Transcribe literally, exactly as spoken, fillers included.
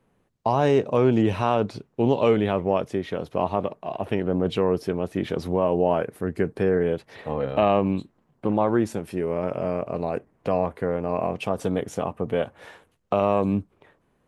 I only had, well, not only had white t-shirts, but I had, I think the majority of my t-shirts were white for a good period. Oh yeah. Um, but my recent few are, are, are like darker, and I'll, I'll try to mix it up a bit. Um,